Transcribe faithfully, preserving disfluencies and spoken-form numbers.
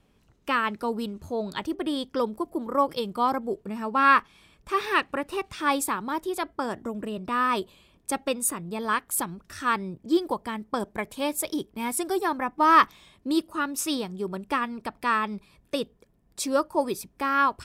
การกวินพงศ์อธิบดีกรมควบคุมโรคเองก็ระบุนะคะว่าถ้าหากประเทศไทยสามารถที่จะเปิดโรงเรียนได้จะเป็นสัญลักษณ์สำคัญยิ่งกว่าการเปิดประเทศซะอีกนะซึ่งก็ยอมรับว่ามีความเสี่ยงอยู่เหมือนกันกับการติดเชื้อโควิด สิบเก้า